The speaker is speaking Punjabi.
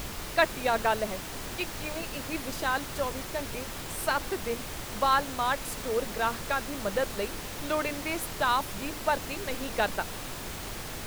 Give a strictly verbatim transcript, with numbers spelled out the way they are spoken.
ਘਟੀਆ ਗੱਲ ਹੈ ਕਿ ਕਿਵੇਂ ਇਹ ਵਿਸ਼ਾਲ ਚੌਵੀ ਘੰਟੇ ਸੱਤ ਦਿਨ ਵਾਲਮਾਰਟ ਸਟੋਰ ਗ੍ਰਾਹਕਾਂ ਦੀ ਮਦਦ ਲਈ ਲੋੜੀਂਦੇ ਸਟਾਫ ਦੀ ਭਰਤੀ ਨਹੀਂ ਕਰਦਾ।